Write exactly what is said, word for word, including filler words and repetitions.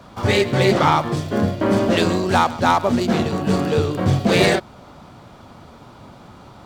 Play, play, bop. Loo, lop, dop, a bleepy, loo, loo, loo. Well.